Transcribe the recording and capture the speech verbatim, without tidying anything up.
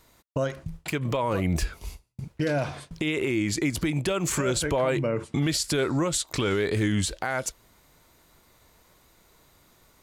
like combined. Yeah, it is. It's been done for Perfect us by combo. Mister Russ Cluett, who's at